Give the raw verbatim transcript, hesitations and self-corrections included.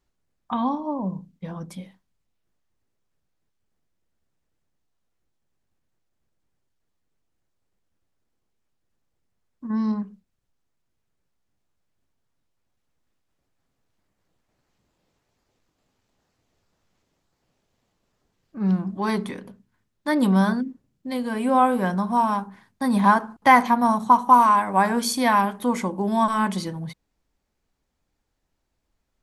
哦，了解。嗯，嗯，我也觉得。那你们那个幼儿园的话，那你还要带他们画画啊、玩游戏啊、做手工啊这些东西。